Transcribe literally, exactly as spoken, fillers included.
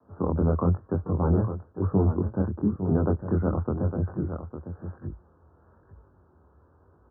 są, aby zakończyć testowanie, usunąć usterki i nadać tyrze ostateczny slip.